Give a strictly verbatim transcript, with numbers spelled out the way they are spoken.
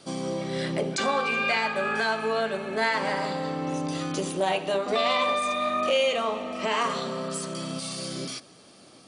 I told you that the love wouldn't last, just like the rest, it don't pass.